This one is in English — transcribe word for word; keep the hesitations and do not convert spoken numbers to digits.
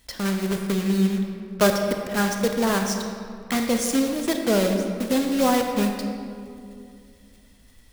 Time was a free mean, but it passed at last, and as soon as it rose, then the eye blinked.